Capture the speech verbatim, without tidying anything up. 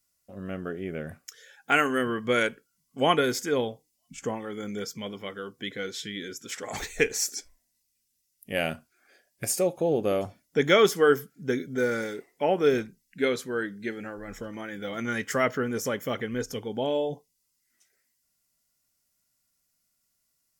I don't remember either. I don't remember, but Wanda is still stronger than this motherfucker because she is the strongest. Yeah. It's still cool, though. The ghosts were, the, the, all the ghosts were giving her a run for her money, though. And then they trapped her in this, like, fucking mystical ball.